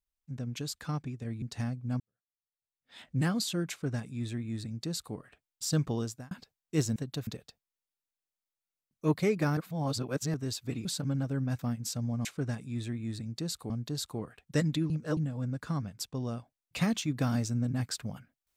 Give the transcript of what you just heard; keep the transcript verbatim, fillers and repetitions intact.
Then just copy their tag number. Now search for that user using Discord. Simple as that, isn't it? it? Okay guys, also at the end of this video, some another method find someone for that user using Discord on Discord. Then do let me know in the comments below. Catch you guys in the next one.